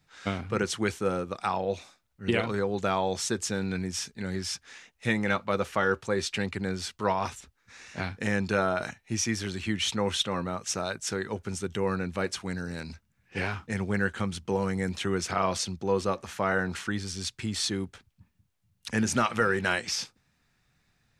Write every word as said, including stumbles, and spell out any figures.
uh-huh. but it's with uh, the owl. Yeah. The, the old owl sits in, and he's you know he's hanging out by the fireplace drinking his broth, uh-huh. and uh, he sees there's a huge snowstorm outside, so he opens the door and invites Winter in. Yeah, and Winter comes blowing in through his house and blows out the fire and freezes his pea soup, and it's not very nice.